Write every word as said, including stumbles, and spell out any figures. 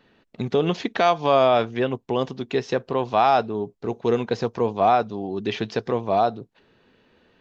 Então ele não ficava vendo planta do que ia ser aprovado, procurando o que ia ser aprovado, ou deixou de ser aprovado.